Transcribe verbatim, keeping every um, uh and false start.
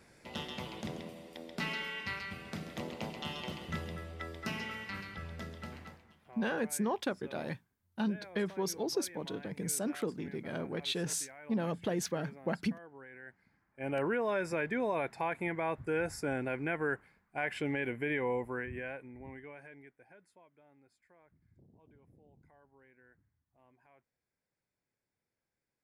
No, it's not every day. And it was also spotted like in central Lidingö, which is, you know, a place where, where people... And I realize I do a lot of talking about this, and I've never actually made a video over it yet. And when we go ahead and get the head swap done on this truck, I'll do a full carburetor um, how